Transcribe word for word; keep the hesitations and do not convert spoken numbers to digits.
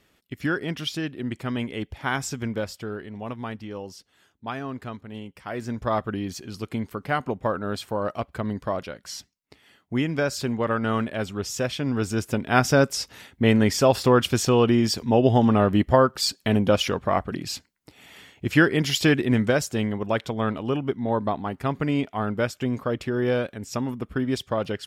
If you're interested in becoming a passive investor in one of my deals, my own company, Kaizen Properties, is looking for capital partners for our upcoming projects. We invest in what are known as recession-resistant assets, mainly self-storage facilities, mobile home and R V parks, and industrial properties. If you're interested in investing and would like to learn a little bit more about my company, our investing criteria, and some of the previous projects